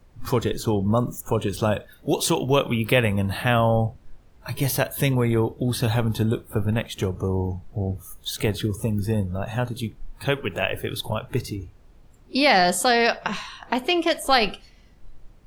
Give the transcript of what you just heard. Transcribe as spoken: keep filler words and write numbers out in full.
projects or month projects, like what sort of work were you getting, and how, I guess that thing where you're also having to look for the next job or, or schedule things in, like how did you cope with that if it was quite bitty? Yeah, so I think it's like